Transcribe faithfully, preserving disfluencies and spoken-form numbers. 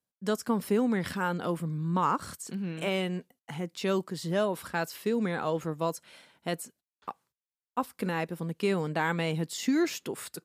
dat kan veel meer gaan over macht. Mm-hmm. En het choken zelf gaat veel meer over wat het afknijpen van de keel en daarmee het zuurstoftekort